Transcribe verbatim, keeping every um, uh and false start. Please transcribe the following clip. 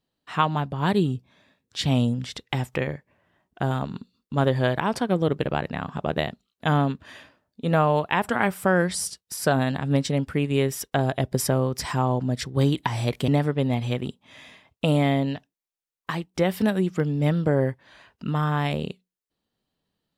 how my body changed after um, motherhood. I'll talk a little bit about it now. How about that? Um, you know, after our first son, I've mentioned in previous uh, episodes how much weight I had gained. Never been that heavy. And I definitely remember my